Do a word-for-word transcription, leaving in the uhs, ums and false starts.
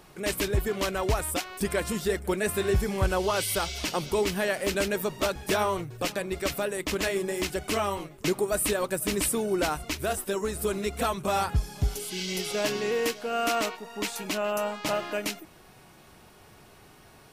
Konese levi mwana wasa Tika chuje konese levi mwana wasa I'm going higher and I'll never back down Baka nika vale kona ine ija crown Nuku vasia wakazini sula That's the reason nikamba Sinizaleka kupushinga Baka nika